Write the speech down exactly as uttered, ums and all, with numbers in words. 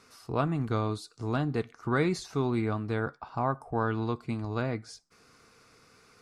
Flamingos landed gracefully on their awkward-looking legs.